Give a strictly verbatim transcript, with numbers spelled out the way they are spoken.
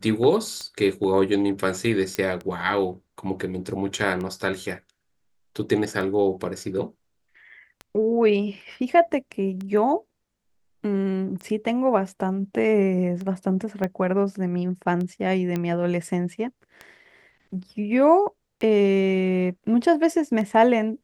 antiguos que jugaba yo en mi infancia y decía, wow, como que me entró mucha nostalgia. ¿Tú tienes algo parecido? Uy, fíjate que yo mm, sí tengo bastantes, bastantes recuerdos de mi infancia y de mi adolescencia. Yo eh, muchas veces me salen